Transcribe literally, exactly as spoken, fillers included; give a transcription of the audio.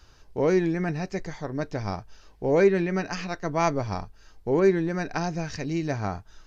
وويل لمن هتك حرمتها، وويل لمن أحرق بابها، وويل لمن آذى خليلها،